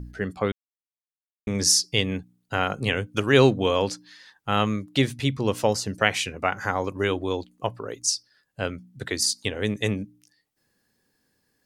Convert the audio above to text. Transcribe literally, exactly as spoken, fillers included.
superimpose things in uh, you know the real world um, give people a false impression about how the real world operates, um, because you know in in